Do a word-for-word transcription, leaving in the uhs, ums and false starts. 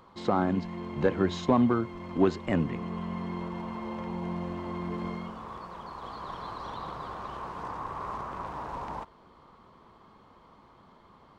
signs that her slumber was ending.